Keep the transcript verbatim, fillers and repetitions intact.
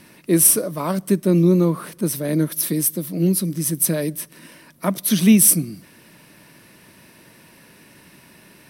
Es wartet dann nur noch das Weihnachtsfest auf uns, um diese Zeit abzuschließen.